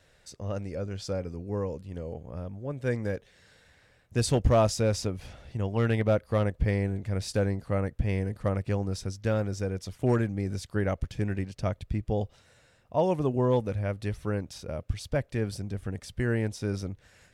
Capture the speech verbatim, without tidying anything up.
on the other side of the world. You know, um, one thing that this whole process of, you know, learning about chronic pain and kind of studying chronic pain and chronic illness has done is that it's afforded me this great opportunity to talk to people all over the world that have different uh, perspectives and different experiences, and